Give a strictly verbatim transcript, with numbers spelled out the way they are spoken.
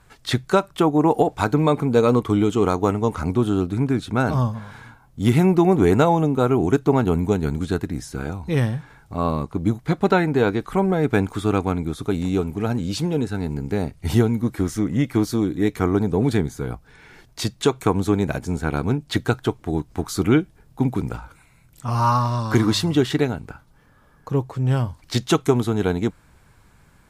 즉각적으로 어 받은 만큼 내가 너 돌려줘라고 하는 건 강도 조절도 힘들지만 어. 이 행동은 왜 나오는가를 오랫동안 연구한 연구자들이 있어요. 예. 어, 그 미국 페퍼다인 대학의 크롬라이 벤쿠소라고 하는 교수가 이 연구를 한 이십 년 이상 했는데 이 연구 교수 이 교수의 결론이 너무 재밌어요. 지적 겸손이 낮은 사람은 즉각적 복수를 꿈꾼다. 아. 그리고 심지어 실행한다. 그렇군요. 지적 겸손이라는 게